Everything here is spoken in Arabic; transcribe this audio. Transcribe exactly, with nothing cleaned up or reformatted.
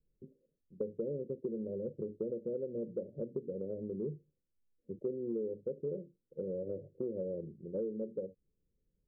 بس انا متاكد ان على اخر السنه فعلا هبدا احدد انا هعمل ايه في كل فتره، آه، هحكوها يعني من اول ما ابدا